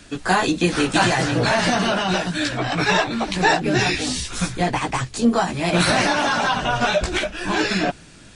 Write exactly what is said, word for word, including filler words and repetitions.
이게 내 길이 아닌가? 야, 나 낚인 거 아니야?